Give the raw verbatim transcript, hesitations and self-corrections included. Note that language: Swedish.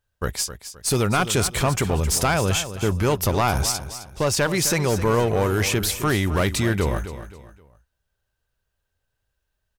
So they're not just comfortable and stylish, they're built to last. Plus, every single Burrow order ships free right to your door.